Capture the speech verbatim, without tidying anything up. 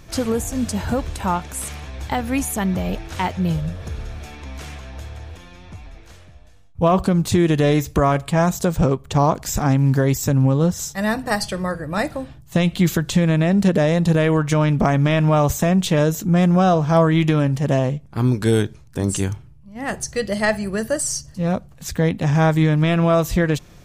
to listen to Hope Talks every Sunday at noon. Welcome to today's broadcast of Hope Talks. I'm Grayson Willis. And I'm Pastor Margaret Michael. Thank you for tuning in today. And today we're joined by Manuel Sanchez. Manuel, how are you doing today? I'm good. Thank you. Yeah, it's good to have you with us. Yep, it's great to have you. And Manuel's here to